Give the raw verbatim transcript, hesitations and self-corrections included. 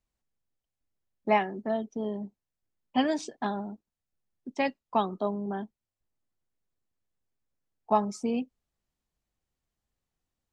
两个字，它是是呃，在广东吗？广西？